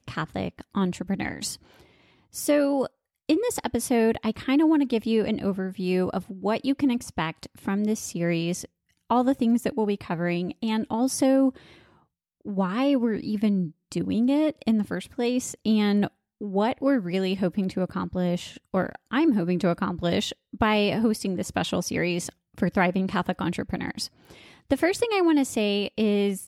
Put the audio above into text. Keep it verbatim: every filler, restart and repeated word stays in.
Catholic entrepreneurs. So in this episode, I kind of want to give you an overview of what you can expect from this series, all the things that we'll be covering, and also why we're even doing it in the first place and what we're really hoping to accomplish, or I'm hoping to accomplish, by hosting this special series for thriving Catholic entrepreneurs. The first thing I want to say is